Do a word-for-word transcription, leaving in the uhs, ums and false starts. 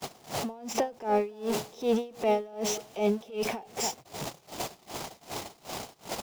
Monster Curry Kiddy Palace and K Cuts